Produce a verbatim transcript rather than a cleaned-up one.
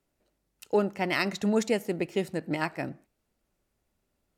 Und keine Angst, du musst jetzt den Begriff nicht merken.